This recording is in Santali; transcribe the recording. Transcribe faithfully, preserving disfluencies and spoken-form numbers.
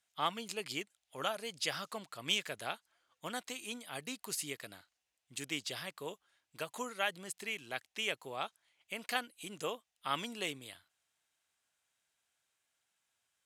ᱟᱢ ᱤᱧ ᱞᱟᱹᱜᱤᱫ ᱚᱲᱟᱜ ᱨᱮ ᱡᱟᱦᱟᱸ ᱠᱚᱢ ᱠᱟᱹᱢᱤ ᱟᱠᱟᱫᱟ ᱚᱱᱟᱛᱮ ᱤᱧ ᱟᱹᱰᱤ ᱠᱩᱥᱤ ᱟᱠᱟᱱᱟ ᱾ ᱡᱩᱫᱤ ᱡᱟᱦᱟᱸᱭ ᱠᱚ ᱜᱟᱹᱠᱷᱩᱲ ᱨᱟᱡᱽᱢᱤᱥᱛᱨᱤ ᱞᱟᱹᱠᱛᱤ ᱟᱠᱚᱣᱟ ᱮᱱᱠᱷᱟᱱ ᱤᱧ ᱫᱚ ᱟᱢᱤᱧ ᱞᱟᱹᱭ ᱢᱮᱭᱟ ᱾